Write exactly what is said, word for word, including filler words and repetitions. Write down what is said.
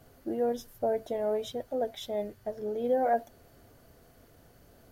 Weir's fourth generation election as leader of the